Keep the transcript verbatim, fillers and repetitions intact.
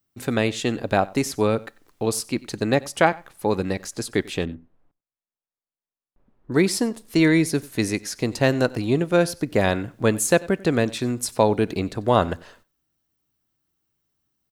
information about this work or skip to the next track for the next description. Recent theories of physics contend that the universe began when separate dimensions folded into one,